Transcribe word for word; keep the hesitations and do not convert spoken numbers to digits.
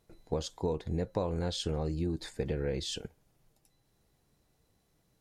was called Nepal National Youth Federation.